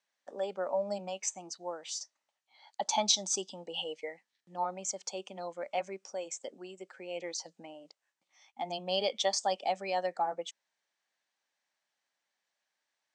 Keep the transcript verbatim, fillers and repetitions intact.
Labor only makes things worse. Attention-seeking behavior. Normies have taken over every place that we, the creators, have made. And they made it just like every other garbage.